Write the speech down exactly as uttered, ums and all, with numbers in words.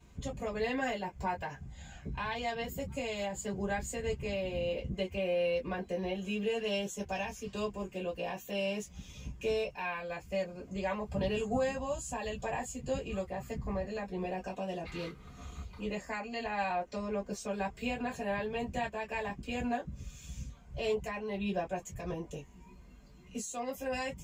muchos problemas en las patas. Hay a veces que asegurarse de que, de que mantener libre de ese parásito, porque lo que hace es que al hacer, digamos, poner el huevo, sale el parásito y lo que hace es comer la primera capa de la piel. Y dejarle la, todo lo que son las piernas, generalmente ataca a las piernas en carne viva prácticamente. Y son enfermedades